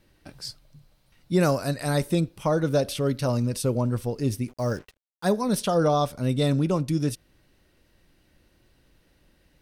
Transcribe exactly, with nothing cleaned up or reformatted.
You know, and, and I think part of that storytelling that's so wonderful is the art. I want to start off, and again, we don't do this